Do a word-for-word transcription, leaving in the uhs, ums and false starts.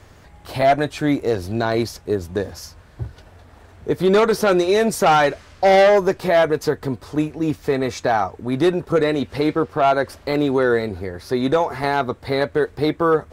cabinetry as nice as this. If you notice on the inside, all the cabinets are completely finished out. We didn't put any paper products anywhere in here, so you don't have a paper paper